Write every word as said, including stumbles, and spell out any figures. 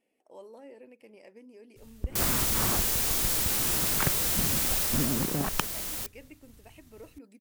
والله يا رنا كان يقابلني يقول لي قوم رايح البيت، وأنا باحب الأكل بجد كنت باحب أروح له جدًا.